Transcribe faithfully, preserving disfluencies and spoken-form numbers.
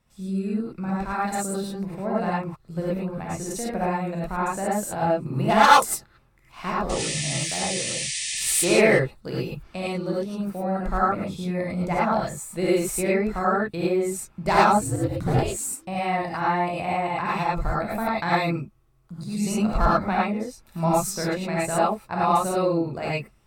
you, my podcast solution before that I'm living with my sister, but I'm in the process of moving out happily and excitedly, scaredly, and looking for an apartment here in Dallas. The scary part is Dallas is a big place, and I uh, I have apartment find. I'm using apartment finders. I'm also searching myself. I'm also like